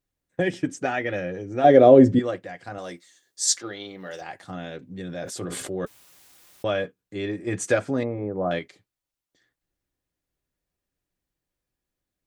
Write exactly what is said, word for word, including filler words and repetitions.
Like it's not gonna, it's not gonna always be like that kind of like scream or that kind of, you know, that sort of force. But it, it's definitely like